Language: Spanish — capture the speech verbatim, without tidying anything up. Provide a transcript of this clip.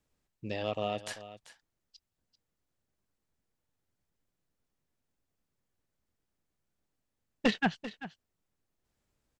de verdad.